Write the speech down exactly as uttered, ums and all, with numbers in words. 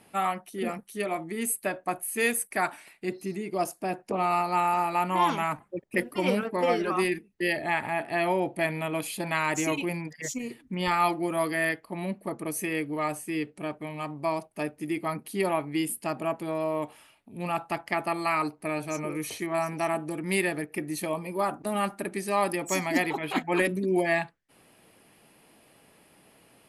No, anch'io, anch'io l'ho vista, è pazzesca e ti dico, aspetto la, la- la Eh, nona, è perché vero, è comunque voglio vero. dirti è, è- è open lo scenario, Sì, quindi sì. mi auguro che comunque prosegua, sì, proprio una botta e ti dico, anch'io l'ho vista proprio una attaccata all'altra, cioè non Sì, riuscivo ad sì, andare a sì. dormire perché dicevo mi guardo un altro episodio, poi Sì. magari facevo le due.